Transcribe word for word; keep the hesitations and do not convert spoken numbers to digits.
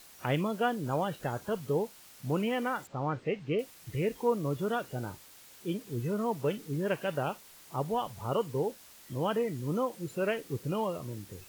ᱟᱭᱢᱟᱜᱟᱱ ᱱᱟᱣᱟ ᱥᱴᱟᱨᱴᱟᱯ ᱫᱚ ᱢᱚᱱᱮᱭᱟᱱᱟᱜ ᱥᱟᱶᱟᱨ ᱥᱮᱡ ᱜᱮ ᱰᱷᱮᱨ ᱠᱚ ᱱᱚᱡᱚᱨᱟᱜ ᱠᱟᱱᱟ ᱾ ᱤᱧ ᱩᱭᱦᱟᱹᱨ ᱦᱚᱸ ᱵᱟᱹᱧ ᱩᱭᱦᱟᱹᱨ ᱟᱠᱟᱫᱟ ᱟᱵᱚᱣᱟᱜ ᱵᱷᱟᱨᱚᱛ ᱫᱚ ᱱᱚᱣᱟᱨᱮ ᱱᱩᱱᱟᱹᱜ ᱩᱥᱟᱹᱨᱟᱭ ᱩᱛᱱᱟᱹᱣᱟ ᱢᱮᱱᱛᱮ ᱾